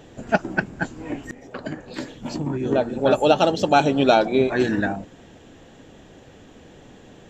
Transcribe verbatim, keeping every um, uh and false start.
So, yun. Lagi, wala, wala ka naman sa bahay nyo lagi. Ayun lang.